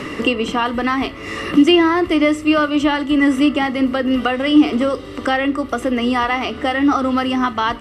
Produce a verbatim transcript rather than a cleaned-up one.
कि विशाल बना है। जी हाँ, तेजस्वी और विशाल की नज़दीकियाँ दिन पर दिन बढ़ रही हैं, जो करण को पसंद नहीं आ रहा है। करण और उमर यहाँ बात